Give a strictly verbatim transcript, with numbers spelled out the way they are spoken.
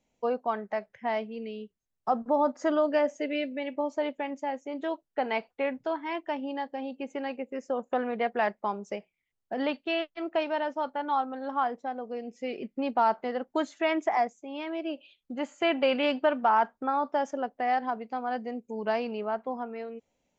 कोई कांटेक्ट है ही नहीं। अब बहुत से लोग ऐसे भी, मेरी बहुत सारी फ्रेंड्स ऐसे हैं जो कनेक्टेड तो हैं कहीं ना कहीं किसी ना किसी सोशल मीडिया प्लेटफॉर्म से, लेकिन कई बार ऐसा होता है नॉर्मल हालचाल हो गई उनसे इतनी बात नहीं। अगर कुछ फ्रेंड्स ऐसी हैं मेरी जिससे डेली एक बार बात ना हो तो ऐसा लगता है यार अभी तो हमारा दिन पूरा ही नहीं हुआ, तो हमें